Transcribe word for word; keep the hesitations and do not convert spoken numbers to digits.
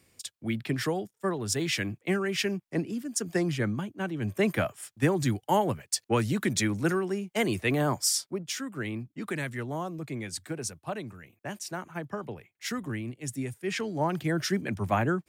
weed control, fertilization, aeration, and even some things you might not even think of. They'll do all of it, while you can do literally anything else. With TruGreen, you can have your lawn looking as good as a putting green. That's not hyperbole. TruGreen is the official lawn care treatment provider